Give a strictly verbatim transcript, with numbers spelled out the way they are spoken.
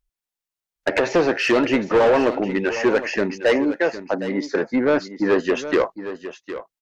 Aquestes accions inclouen la combinació d'accions tècniques, administratives i de gestió.